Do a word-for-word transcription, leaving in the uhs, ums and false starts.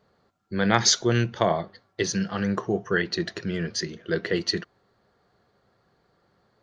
Manasquan Park is an unincorporated community located